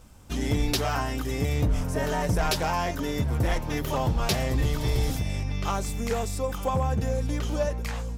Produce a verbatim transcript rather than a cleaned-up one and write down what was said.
Grinding, Celeste guide me, protect me from my enemies. As we hustle for our daily bread,